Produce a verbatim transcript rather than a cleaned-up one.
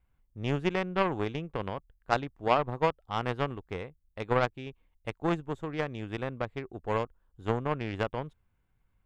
নিউজিলেণ্ডৰ ৱেলিংটনত কালি পুৱাৰ ভাগত আন এজন লোকে এগৰাকী একৈশ বছৰীয়া নিউজিলেণ্ডবাসীৰ ওপৰত যৌন নিৰ্যাতন